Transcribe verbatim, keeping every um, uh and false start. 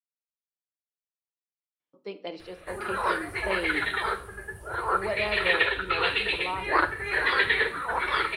Think that it's just okay for you to say whatever, you know, like you've lost